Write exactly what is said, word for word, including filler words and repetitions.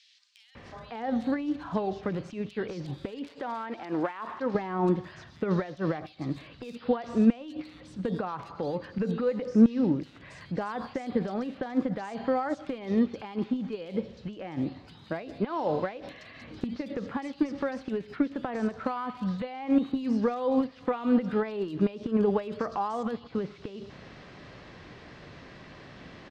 Every hope for the future is based on and wrapped around the resurrection. It's what makes the gospel the good news. God sent his only son to die for our sins, and he did. The end. Right? No, right? He took the punishment for us. He was crucified on the cross. Then he rose from the grave, making the way for all of us to escape